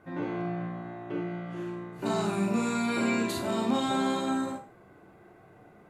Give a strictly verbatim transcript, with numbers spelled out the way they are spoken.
마음을 담아